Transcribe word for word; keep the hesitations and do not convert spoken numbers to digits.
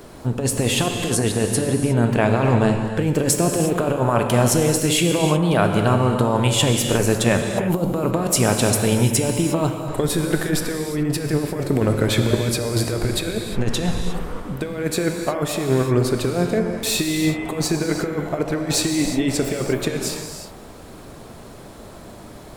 În peste șaptezeci de țări din întreaga lume, printre statele care o marchează este și România din anul două mii șaisprezece. Cum văd bărbații această inițiativă? Consider că este o inițiativă foarte bună, ca și bărbații au auzit de apreciere. De ce? Deoarece au și un rol în societate și consider că ar trebui și ei să fie apreciați